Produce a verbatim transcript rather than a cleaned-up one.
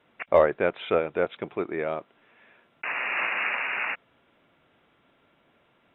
All right, that's uh, that's completely out.